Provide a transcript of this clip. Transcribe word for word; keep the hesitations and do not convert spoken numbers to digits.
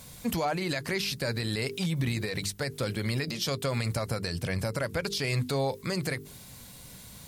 La crescita delle ibride rispetto al duemiladiciotto è aumentata del trentatré per cento, mentre